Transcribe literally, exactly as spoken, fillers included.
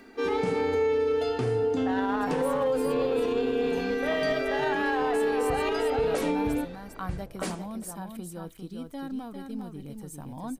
اندک زمان صرف یادگیری در مورد مدیریت زمان